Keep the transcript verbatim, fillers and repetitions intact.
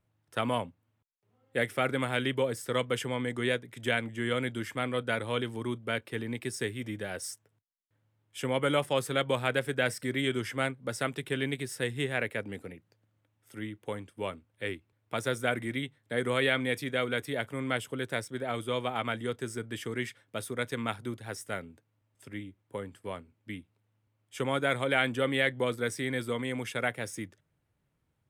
تمام. یک فرد محلی با اضطراب به شما میگوید که جنگجویان دشمن را در حال ورود به کلینیک صحی دیده است. شما بلافاصله با هدف دستگیری دشمن به سمت کلینیک صحی حرکت میکنید. سه نقطه یک ای پس از درگیری، نیروهای امنیتی دولتی اکنون مشغول تثبیت اوضاع و عملیات ضد شورش به صورت محدود هستند. سه نقطه یک بی شما در حال انجام یک بازرسی نظامی مشترک هستید